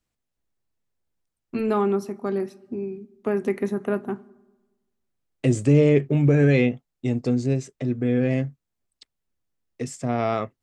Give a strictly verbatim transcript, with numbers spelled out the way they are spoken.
No, no sé cuál es. Mm, Pues, ¿de qué se trata? Es de un bebé y entonces el bebé está